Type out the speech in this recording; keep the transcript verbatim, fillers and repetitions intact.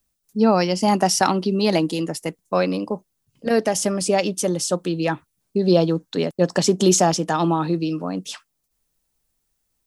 Joo, ja sehän tässä onkin mielenkiintoista, että voi niinku löytää semmoisia itselle sopivia hyviä juttuja, jotka sitten lisää sitä omaa hyvinvointia.